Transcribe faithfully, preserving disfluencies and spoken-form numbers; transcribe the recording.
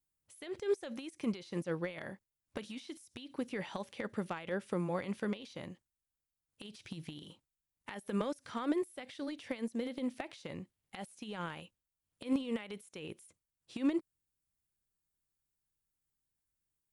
Symptoms of these conditions are rare, but you should speak with your healthcare provider for more information. H P V. As the most common sexually transmitted infection, S T I, in the United States, human